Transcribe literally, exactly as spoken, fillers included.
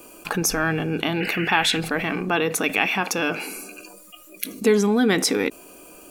concern and, and compassion for him, but it's like I have to, there's a limit to it.